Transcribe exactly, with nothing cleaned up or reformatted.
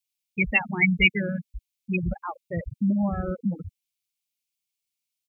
get that line bigger, be able to outfit more, more